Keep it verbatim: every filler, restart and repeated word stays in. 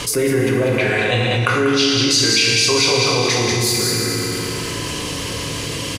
Later director and encouraged research in social and cultural history.